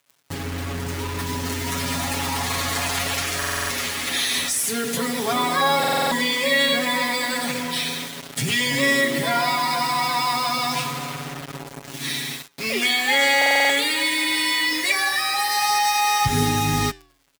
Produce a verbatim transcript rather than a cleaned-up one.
슬픈 위에 비가